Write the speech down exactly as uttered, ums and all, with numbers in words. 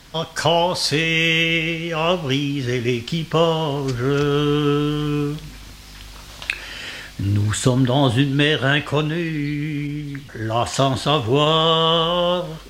A cassé, a brisé l'équipage. Nous sommes dans une mer inconnue, là sans savoir